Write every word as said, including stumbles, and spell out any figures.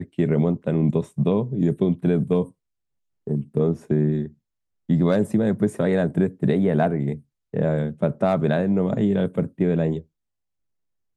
es que remontan un dos dos y después un tres dos. Entonces, y que va encima después se vayan al tres tres y alargue. Ya faltaba penales nomás y era el partido del año.